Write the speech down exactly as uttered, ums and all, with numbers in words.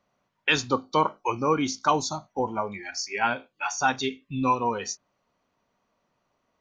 Es doctor honoris causa por la Universidad La Salle Noroeste.